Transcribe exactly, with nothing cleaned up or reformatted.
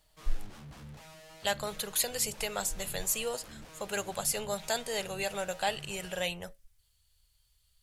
La construcción de sistemas defensivos fue preocupación constante del gobierno local y del reino.